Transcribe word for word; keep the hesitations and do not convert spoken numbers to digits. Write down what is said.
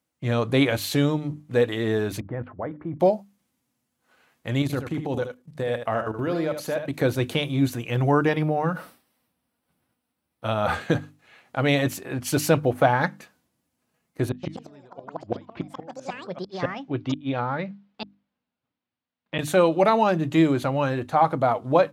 You know, they assume that it is against white people. And these, these are, are people that, that are really upset because they can't use the N-word anymore. Uh, I mean, it's it's a simple fact. Because it's usually the old white people with D E I. With D E I. And so what I wanted to do is I wanted to talk about what